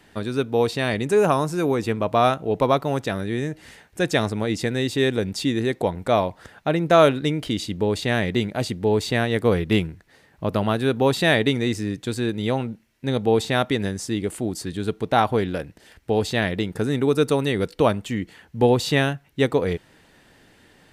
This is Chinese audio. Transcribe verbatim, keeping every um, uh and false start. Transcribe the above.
哦，就是没现在，这个好像是我以前爸爸，我爸爸跟我讲的，就是在讲什么以前的一些冷气的一些广告，啊，恁到冷气是没现在冷，还是没现在也够会冷，哦，懂吗？就是没现在冷的意思，就是你用那个没现在变成是一个副词，就是不大会冷，没现在冷。可是你如果这中间有个断句，没现在也够会。